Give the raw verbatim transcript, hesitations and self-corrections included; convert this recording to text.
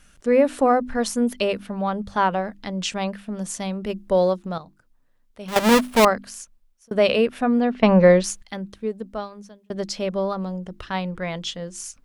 Three or four persons ate from one platter and drank from the same big bowl of milk. They had no forks, so they ate from their fingers and threw the bones under the table among the pine branches.